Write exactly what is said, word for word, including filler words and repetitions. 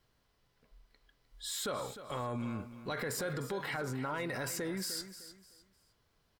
So, um, like I said, the book has nine essays.